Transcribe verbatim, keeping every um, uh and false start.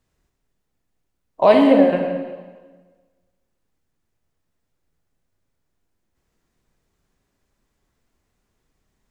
Olha,